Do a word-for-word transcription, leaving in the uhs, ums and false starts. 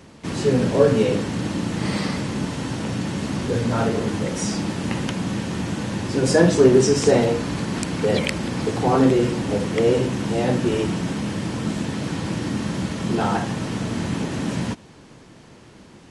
Soon or gate, but not able to mix. So essentially this is saying that the quantity of A and B not